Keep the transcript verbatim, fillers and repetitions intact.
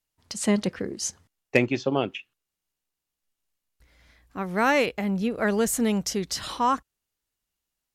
to Santa Cruz. Thank you so much. All right. And you are listening to Talk